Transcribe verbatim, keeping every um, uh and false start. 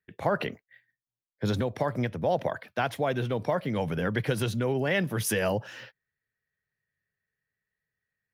parking because there's no parking at the ballpark. That's why there's no parking over there, because there's no land for sale.